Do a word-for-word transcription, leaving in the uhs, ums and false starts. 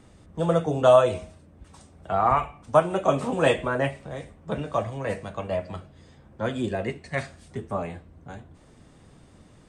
nhưng mà nó cùng đời đó, vân nó còn không lệch mà nè, đấy vân nó còn không lệch mà còn đẹp mà, nói gì là đít ha, tuyệt vời. Đấy